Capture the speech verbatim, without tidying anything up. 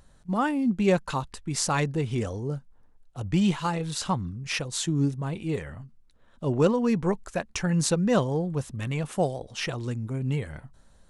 Mine be a cot beside the hill, a beehive's hum shall soothe my ear, a willowy brook that turns a mill with many a fall shall linger near.